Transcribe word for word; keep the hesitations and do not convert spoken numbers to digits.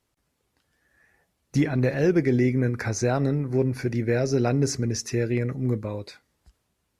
Die an der Elbe gelegenen Kasernen wurden für diverse Landesministerien umgebaut.